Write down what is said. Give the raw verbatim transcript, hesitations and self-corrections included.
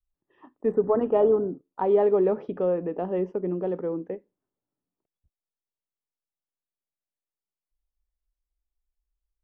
Se supone que hay un, hay algo lógico de- detrás de eso que nunca le pregunté.